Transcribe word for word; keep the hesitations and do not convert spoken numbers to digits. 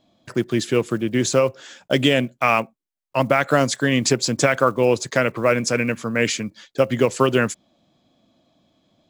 please feel free to do so. Again, um, on background screening tips and tech, our goal is to kind of provide insight and information to help you go further and